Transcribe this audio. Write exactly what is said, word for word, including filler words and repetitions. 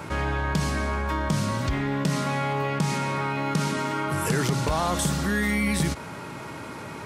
There's a box of greasy